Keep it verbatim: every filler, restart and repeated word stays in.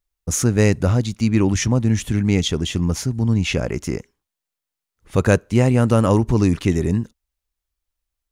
ve daha ciddi bir oluşuma dönüştürülmeye çalışılması bunun işareti. Fakat diğer yandan Avrupalı ülkelerin